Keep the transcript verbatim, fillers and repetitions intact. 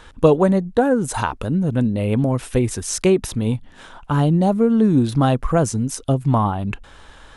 But when it does happen that a name or face escapes me, I never lose my presence of mind.